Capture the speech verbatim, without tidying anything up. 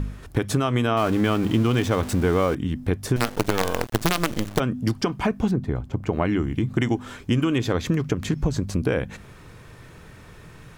베트남이나 아니면 인도네시아 같은 데가 이 베트남 저, 베트남은 일단 육 점 팔 퍼센트예요. 접종 완료율이. 그리고 인도네시아가 십육 점 칠 퍼센트인데